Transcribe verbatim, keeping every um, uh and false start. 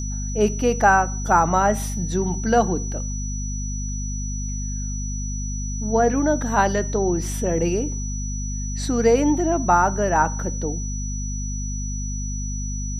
एकेका कामास जुंपलं होतं. वरुण घालतो सडे, सुरेंद्र बाग राखतो.